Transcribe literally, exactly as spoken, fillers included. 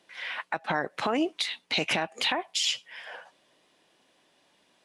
Apart point, pick up touch.